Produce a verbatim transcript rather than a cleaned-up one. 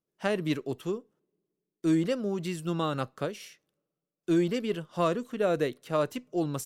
her bir otu öyle muciznuma nakkaş, öyle bir harikulade katip olması